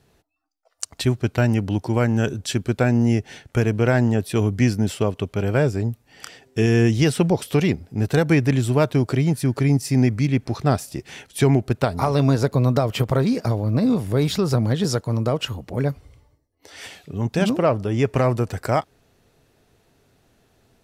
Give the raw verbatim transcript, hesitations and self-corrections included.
чи в питанні блокування, чи в питанні перебирання цього бізнесу автоперевезень, є з обох сторін. Не треба ідеалізувати українців, українці не білі, пухнасті в цьому питанні. Але ми законодавчо праві, а вони вийшли за межі законодавчого поля. Ну, теж ну. правда, є правда така.